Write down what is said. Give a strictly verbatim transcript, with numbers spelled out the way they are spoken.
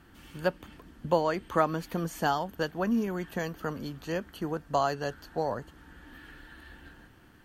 The p- boy promised himself that when he returned from Egypt he would buy that sword.